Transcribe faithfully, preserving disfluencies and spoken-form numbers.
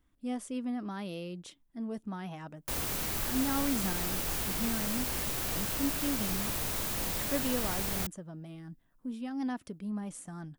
Yes, even at my age, and with my habits. I now resign to hearing and computing the trivial arguments of a man who's young enough to be my son.